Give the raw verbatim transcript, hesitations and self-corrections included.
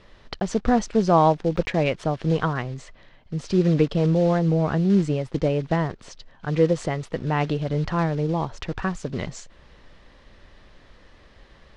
A suppressed resolve will betray itself in the eyes, and Stephen became more and more uneasy as the day advanced, under the sense that Maggie had entirely lost her passiveness.